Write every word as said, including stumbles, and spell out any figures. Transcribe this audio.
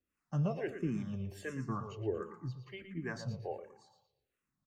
Another theme in Swinburne's work is prepubescent boys.